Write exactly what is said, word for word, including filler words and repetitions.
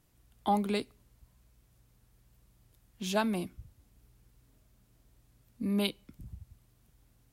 Anglais. Jamais. Mais.